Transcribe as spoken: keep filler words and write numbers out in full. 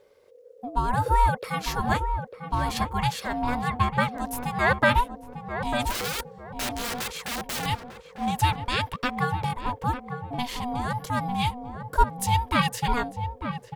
বড় হয়ে ওঠার সময় পয়সা করে সামলানোর ব্যাপার বুঝতে না পারে নিজের ব্যাংক অ্যাকাউন্টের উপর বেশি নিয়ন্ত্রণ নিয়ে খুব চিন্তায় ছিলাম।